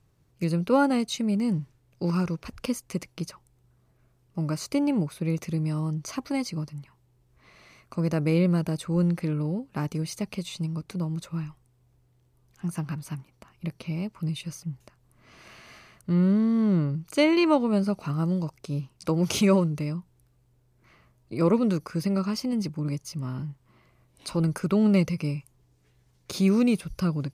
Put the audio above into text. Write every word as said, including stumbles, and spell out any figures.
요즘 또 하나의 취미는 우하루 팟캐스트 듣기죠. 뭔가 수디님 목소리를 들으면 차분해지거든요. 거기다 매일마다 좋은 글로 라디오 시작해 주시는 것도 너무 좋아요. 항상 감사합니다. 이렇게 보내주셨습니다. 음, 젤리 먹으면서 광화문 걷기 너무 귀여운데요. 여러분도 그 생각 하시는지 모르겠지만 저는 그 동네 되게 기운이 좋다고